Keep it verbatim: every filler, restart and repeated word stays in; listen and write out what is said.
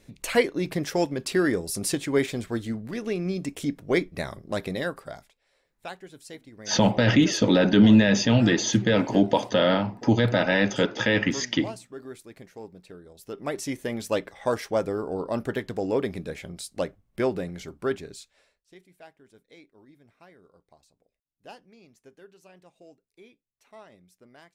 tightly controlled materials in situations where you really need to keep weight down, like an aircraft. Son pari sur la domination des super gros porteurs pourrait paraître très risqué. That might see things like harsh weather or unpredictable loading conditions, like buildings or bridges. Safety factors of eight or even higher are possible. That means that they're designed to hold eight times the max